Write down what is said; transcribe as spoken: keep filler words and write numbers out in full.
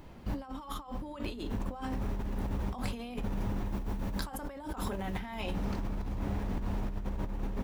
แล้วพอเขาพูดอีกว่าโอเคเขาจะไปเลิกกับคนนั้นให้